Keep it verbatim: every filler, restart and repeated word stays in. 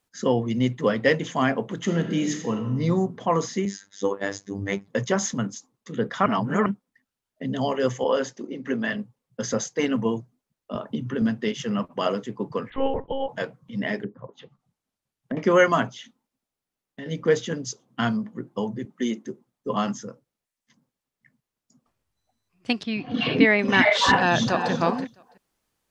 So we need to identify opportunities for new policies so as to make adjustments to the current environment in order for us to implement a sustainable uh, implementation of biological control or ag in agriculture. Thank you very much. Any questions, I'm I'll be pleased to, to answer. Thank you very much, uh, Doctor Hogg.